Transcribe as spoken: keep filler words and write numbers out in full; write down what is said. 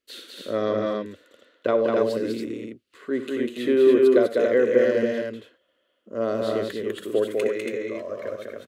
Um, that one that is the Pre-Q two. It's got the airband. Uh, so you can use forty-four K, all that kind of stuff.